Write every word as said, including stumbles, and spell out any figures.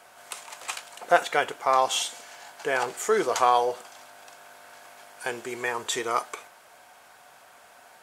That's going to pass down through the hull and be mounted up